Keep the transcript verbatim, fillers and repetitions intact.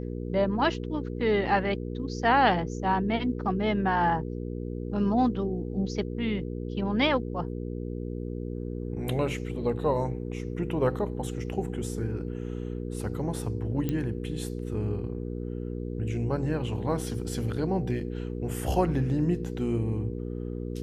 Ben, moi, je trouve que avec tout ça, ça amène quand même à un monde où on ne sait plus qui on est ou quoi. Ouais, je suis plutôt d'accord, hein. Je suis plutôt d'accord parce que je trouve que c'est, ça commence à brouiller les pistes, euh, mais d'une manière, genre là, c'est c'est vraiment des, on frôle les limites de,